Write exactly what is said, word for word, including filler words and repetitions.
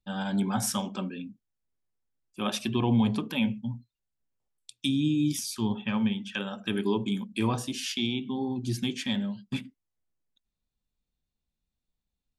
a animação também. Eu acho que durou muito tempo. Isso, realmente, era na T V Globinho. Eu assisti no Disney Channel.